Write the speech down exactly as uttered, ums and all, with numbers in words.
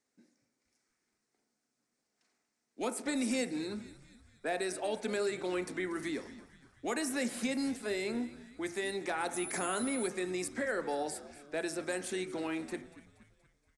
What's been hidden that is ultimately going to be revealed? What is the hidden thing within God's economy, within these parables, that is eventually going to